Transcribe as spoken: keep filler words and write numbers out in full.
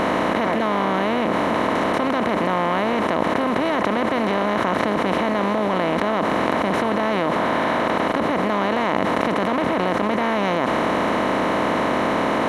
เผ็ดน้อยส้มตำเผ็ดน้อยแต่คือพี่อาจจะไม่เป็นเยอะนะคะคือเป็นแค่น้ำมูกอะไรก็แบบยังสู้ได้อยู่คือเผ็ดน้อยแหละแต่จะต้องไม่เผ็ดเลยก็ไม่ได้ไงอยาก